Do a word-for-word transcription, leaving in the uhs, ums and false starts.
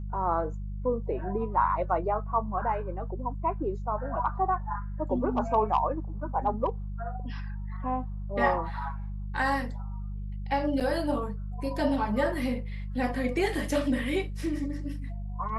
ờ, phương tiện đi lại và giao thông ở đây thì nó cũng không khác gì so với ngoài Bắc hết á, nó cũng rất là sôi nổi, nó cũng rất là đông đúc ha. Ừ. Dạ. À, em nhớ rồi, cái cần hỏi nhất này là thời tiết ở trong đấy.